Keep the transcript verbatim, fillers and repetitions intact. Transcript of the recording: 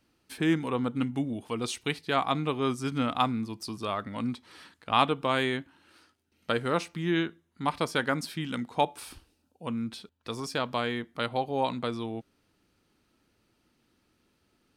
Film oder mit einem Buch, weil das spricht ja andere Sinne an, sozusagen. Und gerade bei, bei Hörspiel macht das ja ganz viel im Kopf. Und das ist ja bei, bei Horror und bei so